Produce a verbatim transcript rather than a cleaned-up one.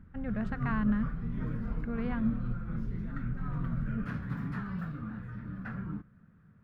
มันหยุดราชการนะดูหรือยัง